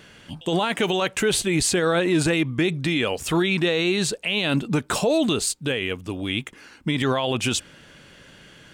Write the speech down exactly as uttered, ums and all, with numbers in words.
The lack of electricity, Sarah, is a big deal. Three days and the coldest day of the week. Meteorologist